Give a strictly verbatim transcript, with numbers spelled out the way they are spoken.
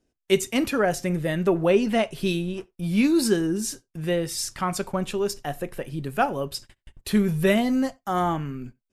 it's interesting then the way that he uses this consequentialist ethic that he develops to then um,